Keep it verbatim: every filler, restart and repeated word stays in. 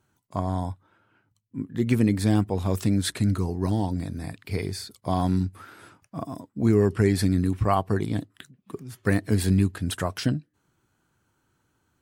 Uh, to give an example how things can go wrong in that case, um, uh, we were appraising a new property. It was a new construction.